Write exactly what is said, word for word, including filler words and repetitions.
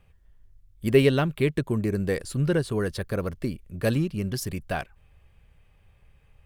இதையெல்லாம் கேட்டுக் கொண்டிருந்த சுந்தர சோழ சக்கரவர்த்தி கலீர் என்று சிரித்தார்.